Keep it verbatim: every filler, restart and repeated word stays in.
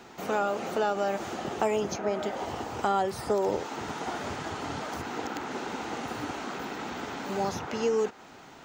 flower arrangement also most beautiful.